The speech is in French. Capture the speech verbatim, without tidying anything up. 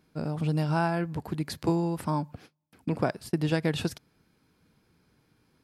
euh, en général, beaucoup d'expos. Enfin, donc ouais, c'est déjà quelque chose qui